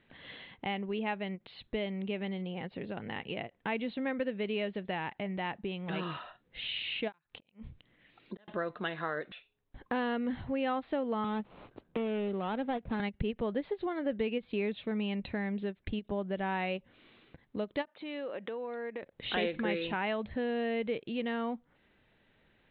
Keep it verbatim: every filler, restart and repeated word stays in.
And we haven't been given any answers on that yet. I just remember the videos of that and that being like shocking. That broke my heart. Um, we also lost a lot of iconic people. This is one of the biggest years for me in terms of people that I looked up to, adored, shaped my childhood, you know.